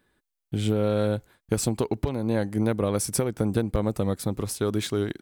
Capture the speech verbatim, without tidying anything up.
že ja som to úplne nejak nebral. Ja si celý ten deň pamätám, ak sme proste odišli